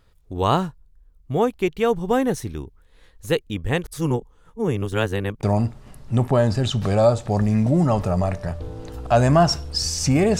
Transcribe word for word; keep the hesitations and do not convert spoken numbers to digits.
ৱাহ! মই কেতিয়াও ভবাই নাছিলো যে ইভেণ্ট